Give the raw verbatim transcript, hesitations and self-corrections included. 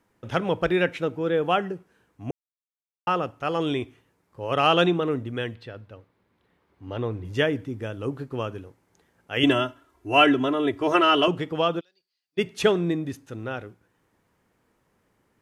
ధర్మ పరిరక్షణ కోరేవాళ్ళు మూల తలల్ని కోరాలని మనం డిమాండ్ చేద్దాం. మనం నిజాయితీగా లౌకికవాదులం అయినా వాళ్ళు మనల్ని కుహనా లౌకికవాదులని నిత్యం నిందిస్తున్నారు.